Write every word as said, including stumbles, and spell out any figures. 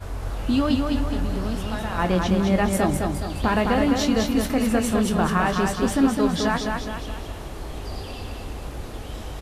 e oitenta bilhões para a área de mineração. Para garantir a fiscalização de barragens, o senador Jacques